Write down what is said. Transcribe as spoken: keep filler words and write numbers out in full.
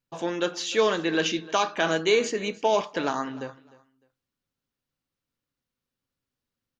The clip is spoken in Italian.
fondazione della città canadese di Portland.